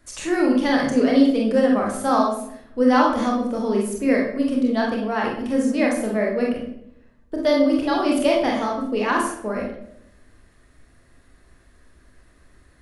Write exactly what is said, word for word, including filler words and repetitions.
It's true, we cannot do anything good of ourselves. Without the help of the Holy Spirit, we can do nothing right because we are so very wicked. But then we can always get that help if we ask for it.